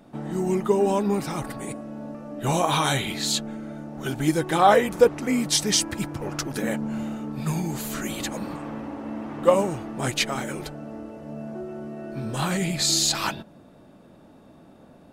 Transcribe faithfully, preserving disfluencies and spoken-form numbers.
You will go on without me. Your eyes will be the guide that leads this people to their new freedom. Go, my child. My son.